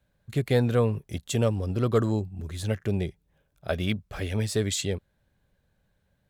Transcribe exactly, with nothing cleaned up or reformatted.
ఆరోగ్య కేంద్రం ఇచ్చిన మందుల గడువు ముగిసినట్టుంది, అది భయమేసే విషయం.